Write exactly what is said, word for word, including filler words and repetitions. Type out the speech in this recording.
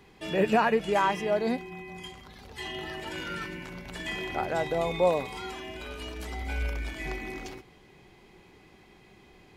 Dari biasa ni. Tak ada dong, bo.